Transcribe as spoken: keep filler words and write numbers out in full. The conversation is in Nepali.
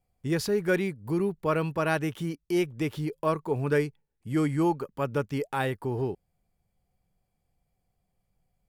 यसै गरी गुरु परम्परादेखि एकदेखि अर्को हुँदै यो योग पद्धति आएको हो।